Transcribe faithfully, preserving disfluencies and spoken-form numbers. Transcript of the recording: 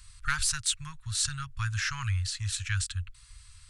Perhaps that smoke was sent up by the Shawnees, he suggested.